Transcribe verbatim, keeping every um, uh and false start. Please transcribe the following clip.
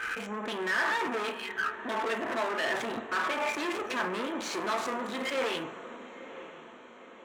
não tem nada a ver uma coisa com a outra. Assim, até fisicamente nós somos diferentes.